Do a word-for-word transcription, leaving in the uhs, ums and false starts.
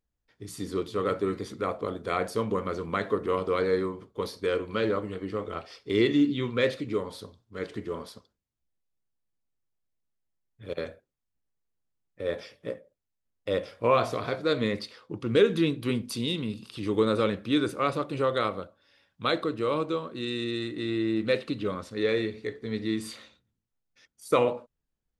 Esses outros jogadores da atualidade são bons, mas o Michael Jordan, olha, eu considero o melhor que eu já vi jogar. Ele e o Magic Johnson. Magic Johnson. É, é, é, é. Olha só, rapidamente. O primeiro Dream, Dream Team que jogou nas Olimpíadas, olha só quem jogava. Michael Jordan e, e Magic Johnson. E aí, o que é que tu me diz? Só.